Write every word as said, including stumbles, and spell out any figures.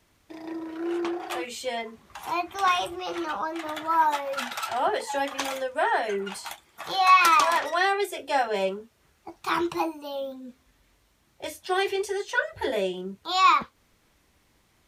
Ocean? They're driving on the road. Oh, it's driving on the road? Yeah. Right, where is it going? The trampoline. It's driving to the trampoline? Yeah.